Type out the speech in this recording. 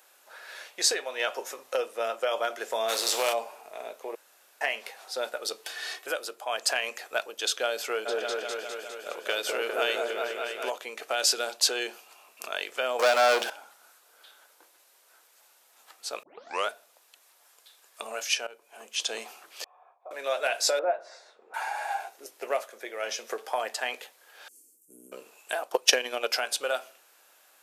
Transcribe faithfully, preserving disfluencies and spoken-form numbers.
You see them on the output for, of uh, valve amplifiers as well, uh, called a tank. So if that was a if that was a pi tank, that would just go through. That would go through a blocking capacitor to a valve anode. Something right. R F choke, H T, something like that. So that's the rough configuration for a pi tank. Output tuning on a transmitter.